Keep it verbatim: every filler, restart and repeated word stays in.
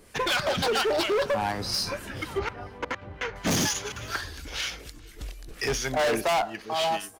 Nice. Isn't right, it evil sheep?